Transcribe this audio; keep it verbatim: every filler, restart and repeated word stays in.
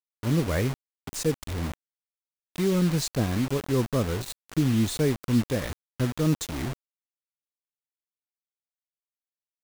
On the way, it said to him, "Do you understand what your brothers, whom you saved from death, have done to you?"